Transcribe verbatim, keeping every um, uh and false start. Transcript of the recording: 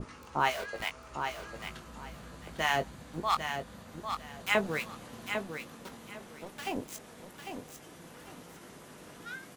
eye-opening, eye-opening, eye-opening. That look, that look, every, every, every things, things.